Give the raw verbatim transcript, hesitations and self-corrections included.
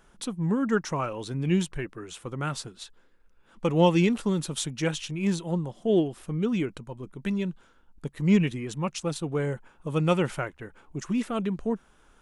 of murder trials in the newspapers for the masses. But while the influence of suggestion is, on the whole, familiar to public opinion, the community is much less aware of another factor which we found important: